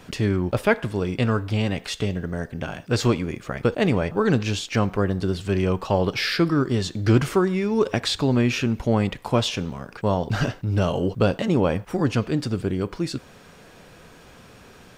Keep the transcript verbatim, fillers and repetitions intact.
to effectively an organic standard American diet. That's what you eat, Frank. But anyway, we're gonna just jump right into this video called Sugar is Good for You? Exclamation point question mark. Well, no. But anyway, before we jump into the video, please